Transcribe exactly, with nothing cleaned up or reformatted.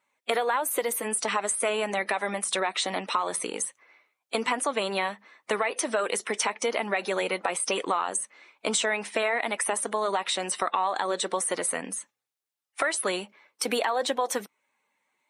It allows citizens to have a say in their government's direction and policies. In Pennsylvania, the right to vote is protected and regulated by state laws, ensuring fair and accessible elections for all eligible citizens. Firstly, to be eligible to vote,